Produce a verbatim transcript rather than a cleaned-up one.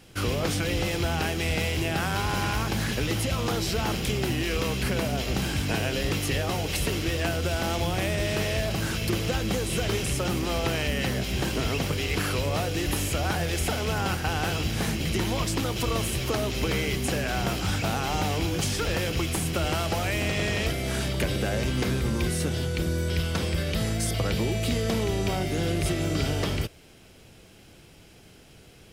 Похожий на меня летел на жаркий юг, летел к себе домой, туда, где за весной приходится весна, где можно просто быть, а лучше быть с тобой. Когда я не вернулся с прогулки у магазина,